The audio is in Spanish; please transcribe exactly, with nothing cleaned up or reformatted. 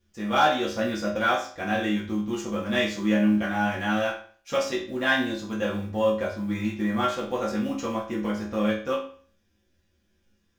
Hace varios años atrás, canal de YouTube tuyo, cuando nadie subía nunca nada de nada. Yo hace un año supe algún podcast, un videito y demás. Yo después hace mucho más tiempo que haces todo esto.